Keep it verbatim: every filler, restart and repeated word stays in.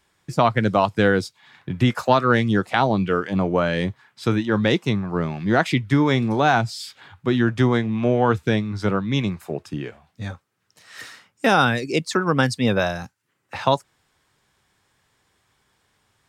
talking about there is decluttering your calendar in a way so that you're making room. You're actually doing less, but you're doing more things that are meaningful to you. Yeah. Yeah, it sort of reminds me of a health